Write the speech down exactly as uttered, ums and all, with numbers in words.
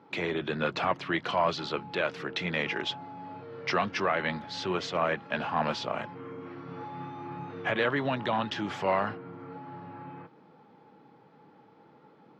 in the top three causes of death for teenagers: drunk driving, suicide, and homicide. Had everyone gone too far?